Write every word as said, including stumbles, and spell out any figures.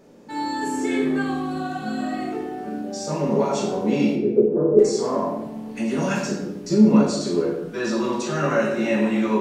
Someone Watching Me is a perfect song, and you don't have to do much to it. There's a little turnaround at the end when you go